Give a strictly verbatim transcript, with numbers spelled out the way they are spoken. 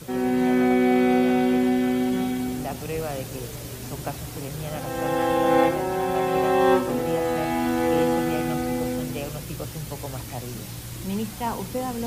La prueba de que son casos que venían arrastrando podría ser que esos diagnósticos son diagnósticos un poco más tardíos. Ministra, usted habló